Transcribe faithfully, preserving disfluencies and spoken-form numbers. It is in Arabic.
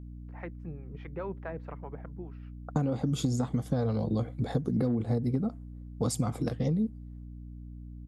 حته مش الجو بتاعي بصراحه، ما بحبوش. انا ما بحبش الزحمه فعلا والله، بحب الجو الهادي كده واسمع في الاغاني